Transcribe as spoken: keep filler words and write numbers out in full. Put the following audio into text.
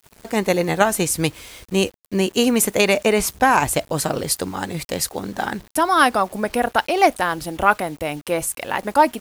rakenteellinen rasismi, niin, niin ihmiset ei edes pääse osallistumaan yhteiskuntaan. Samaan aikaan, kun me kerta eletään sen rakenteen keskellä, että me kaikki